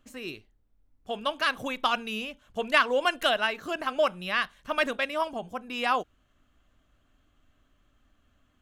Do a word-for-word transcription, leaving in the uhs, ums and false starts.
สิผมต้องการคุยตอนนี้ผมอยากรู้ว่ามันเกิดอะไรขึ้นทั้งหมดเนี้ยทำไมถึงเป็นที่ห้องผมคนเดียว